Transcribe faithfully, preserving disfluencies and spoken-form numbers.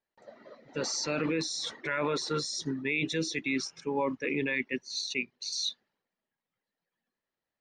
The service traverses major cities throughout the United States.